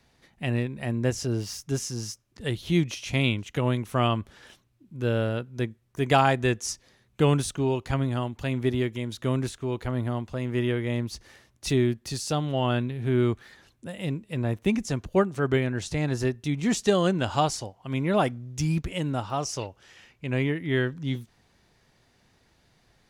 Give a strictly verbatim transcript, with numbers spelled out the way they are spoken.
And it, and this is this is a huge change, going from the the the guy that's going to school, coming home, playing video games, going to school, coming home, playing video games, to to someone who, and and I think it's important for everybody to understand, is that, dude, you're still in the hustle. I mean, you're like deep in the hustle. You know, you're you're you've